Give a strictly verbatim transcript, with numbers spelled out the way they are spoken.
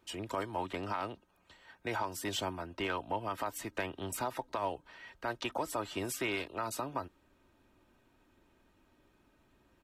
選舉冇影響。呢項線上民調冇辦法設定誤差幅度，但結果就顯示亞省民